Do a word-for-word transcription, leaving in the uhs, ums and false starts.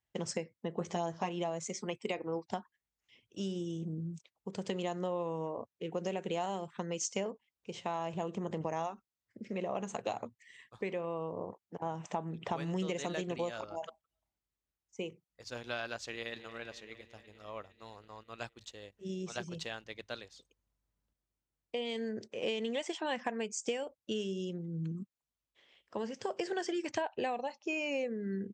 que no sé, me cuesta dejar ir a veces una historia que me gusta. Y mm, justo estoy mirando El cuento de la criada, Handmaid's Tale, que ya es la última temporada. Me la van a sacar. Pero nada, está, El está muy cuento de interesante la y no puedo dejar de criada. ver. Sí, Esa es la, la serie, el nombre de la serie que estás viendo ahora. No, no, no la escuché, y no la sí, sí. escuché antes. ¿Qué tal es? En, en inglés se llama The Handmaid's Tale y mm, como si esto es una serie que está, la verdad es que mm,